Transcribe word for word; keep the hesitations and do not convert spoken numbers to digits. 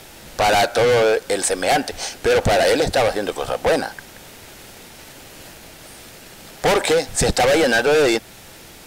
para todo el semejante, pero para él estaba haciendo cosas buenas, porque se estaba llenando de dinero.